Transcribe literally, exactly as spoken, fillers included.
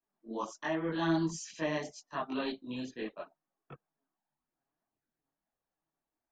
was Ireland's first tabloid newspaper.